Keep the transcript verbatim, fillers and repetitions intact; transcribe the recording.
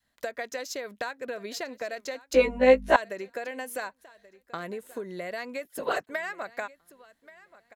सप्तकाच्या शेवटाक रविशंकराचें चेन्नयंत सादरीकरण आसा आनी फुडले रांगेंत सुवात मेळ्ळ्या म्हाका.